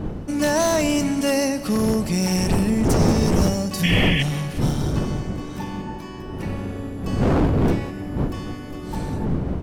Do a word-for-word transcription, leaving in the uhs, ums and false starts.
나인데 고개를 들어두나